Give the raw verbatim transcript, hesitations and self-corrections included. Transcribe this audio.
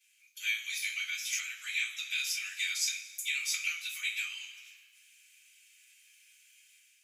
I always do my best to try to bring out the best in our guests, and, you know, sometimes if I don't,